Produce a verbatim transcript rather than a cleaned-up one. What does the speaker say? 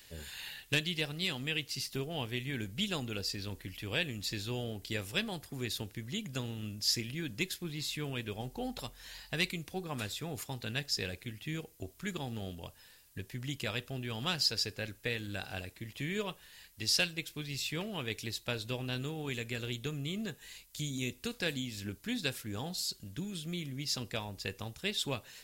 Ouais. Lundi dernier, en Mairie de Sisteron avait lieu le bilan de la saison culturelle, une saison qui a vraiment trouvé son public dans ses lieux d'exposition et de rencontres, avec une programmation offrant un accès à la culture au plus grand nombre. Le public a répondu en masse à cet appel à la culture. Des salles d'exposition avec l'espace d'Ornano et la galerie Domnine qui totalisent le plus d'affluence, douze mille huit cent quarante-sept entrées, soit